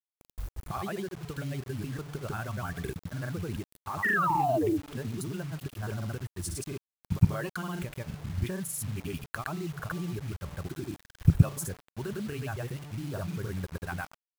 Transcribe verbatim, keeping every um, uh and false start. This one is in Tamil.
ஆயிரத்தி தொள்ளாயிரத்தி எழுபத்தி ஆறாம் ஆண்டு நண்பர்கள் வழக்கமான காலையில் காலையில் முதல் முறையாக இந்தியா